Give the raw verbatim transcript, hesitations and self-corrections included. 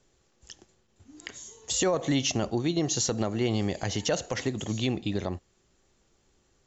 все отлично, увидимся с обновлениями, а сейчас пошли к другим играм.